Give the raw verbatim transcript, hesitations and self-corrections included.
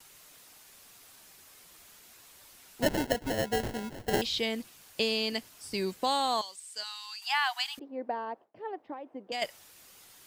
This is the Peterson Station in Sioux Falls. So yeah, waiting to hear back. Kind of tried to get